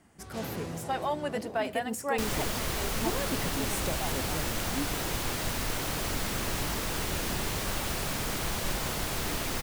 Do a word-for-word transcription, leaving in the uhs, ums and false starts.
Coffee. So on with the debate then, a great